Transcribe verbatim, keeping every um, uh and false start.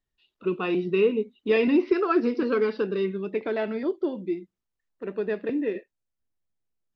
para o país dele, e aí não ensinou a gente a jogar xadrez. Eu vou ter que olhar no YouTube para poder aprender.